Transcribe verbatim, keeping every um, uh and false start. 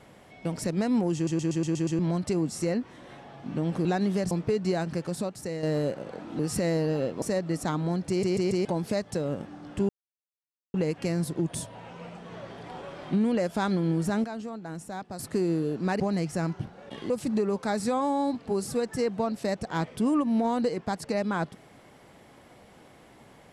Donc c'est même où je, je, je, je, je, je montais au ciel. Donc l'anniversaire, on peut dire en quelque sorte, c'est de sa montée qu'on fête tous les quinze août. Nous les femmes, nous nous engageons dans ça parce que Marie est un bon exemple. Je profite de l'occasion pour souhaiter bonne fête à tout le monde et particulièrement à tous.